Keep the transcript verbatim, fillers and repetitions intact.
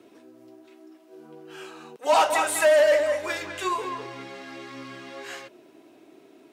What you say you will do,